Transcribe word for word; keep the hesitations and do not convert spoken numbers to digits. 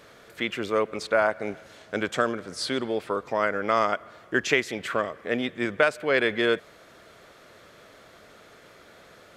features of OpenStack and, and determine if it's suitable for a client or not, you're chasing trunk. And you, the best way to get